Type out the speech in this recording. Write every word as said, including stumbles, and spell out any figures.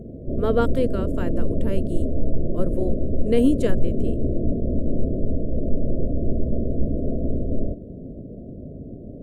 مواقع کا فائدہ اٹھائے گی اور وہ نہیں چاہتے تھے